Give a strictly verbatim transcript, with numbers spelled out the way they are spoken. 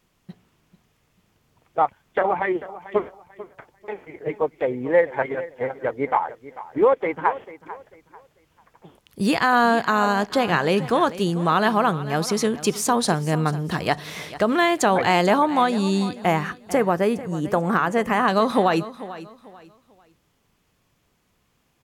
嗱，就係、是、你個地咧係有有幾大？如果地太……咦，阿阿 Jack 啊，你嗰個電話咧可能有少少接收上嘅問題啊，咁咧就誒、呃，你可唔可以誒、呃，即係或者移動下，即係睇下嗰個位。